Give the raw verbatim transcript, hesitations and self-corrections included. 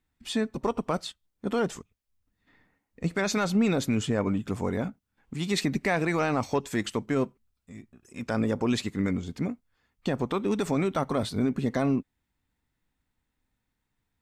σε το πρώτο patch για το Redfall. Έχει περάσει ένας μήνας στην ουσία από την κυκλοφορία. Βγήκε σχετικά γρήγορα ένα hotfix το οποίο ήταν για πολύ συγκεκριμένο ζήτημα και από τότε ούτε φωνή ούτε ακρόαση. Δεν υπήρχε καν